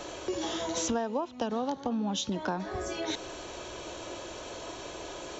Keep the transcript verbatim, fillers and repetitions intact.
своего второго помощника